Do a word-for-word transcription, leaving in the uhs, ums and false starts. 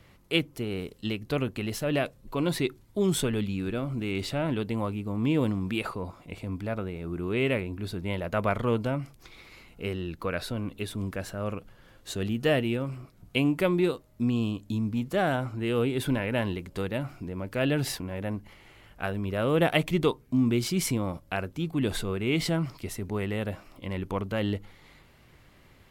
Este lector que les habla conoce un solo libro de ella, lo tengo aquí conmigo en un viejo ejemplar de Bruguera, que incluso tiene la tapa rota. El corazón es un cazador solitario. En cambio, mi invitada de hoy es una gran lectora de McCullers, una gran admiradora. Ha escrito un bellísimo artículo sobre ella que se puede leer en el portal